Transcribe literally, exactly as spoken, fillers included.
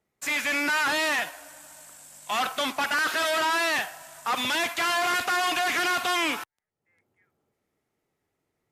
जिंदा है और तुम पटाखे उड़ाए, अब मैं क्या उड़ाता हूं देखना तुम।